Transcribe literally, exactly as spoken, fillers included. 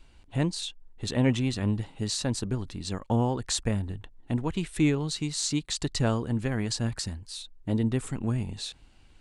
Hence, his energies and his sensibilities are all expanded, and what he feels he seeks to tell in various accents and in different ways.